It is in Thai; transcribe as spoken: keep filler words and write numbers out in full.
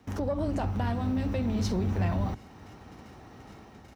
กูก็เพิ่งจับได้ว่าไม่ไปมีชู้อีกแล้วอ่ะ